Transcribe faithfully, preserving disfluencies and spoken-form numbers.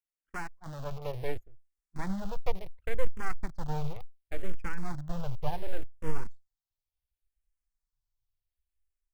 track on a regular basis. When you look at the credit markets of Asia, I think China has been a dominant force